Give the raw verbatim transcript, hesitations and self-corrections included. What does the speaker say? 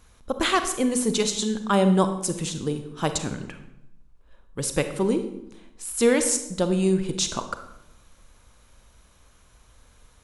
But perhaps in this suggestion I am not sufficiently high-toned. Respectfully, Cyrus W. Hitchcock.